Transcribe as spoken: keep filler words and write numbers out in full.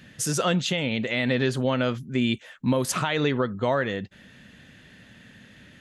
This is Unchained, and it is one of the most highly regarded